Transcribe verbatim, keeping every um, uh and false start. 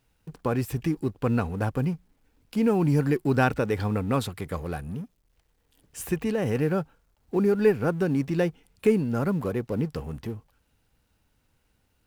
परिस्थिति उत्पन्न हुँदा पनि किन उनीहरूले उदारता देखाउन नसकेका होलान् नि? स्थितिलाई हेरेर उनीहरूले रद्द नीतिलाई केही नरम गरे पनि ता हुन्थ्यो।